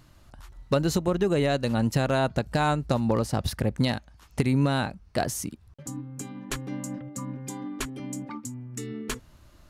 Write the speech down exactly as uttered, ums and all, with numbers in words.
Bantu support juga ya dengan cara tekan tombol subscribe-nya. Terima kasih.